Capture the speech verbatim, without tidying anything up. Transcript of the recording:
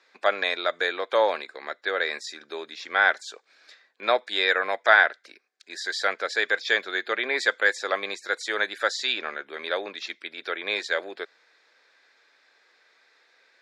Pannella bello tonico, Matteo Renzi il dodici marzo. No Piero, no parti. Il sessantasei per cento dei torinesi apprezza l'amministrazione di Fassino. Nel duemilaundici il P D torinese ha avuto